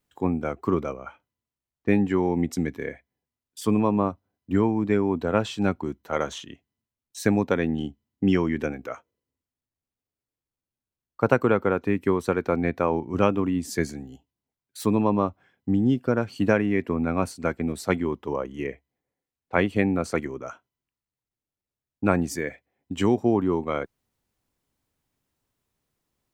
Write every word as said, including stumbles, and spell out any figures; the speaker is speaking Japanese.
込んだ黒田は天井を見つめて、そのまま両腕をだらしなく垂らし、背もたれに身を委ねた。片倉から提供されたネタを裏取りせずに、そのまま右から左へと流すだけの作業とはいえ、大変な作業だ。何せ情報量が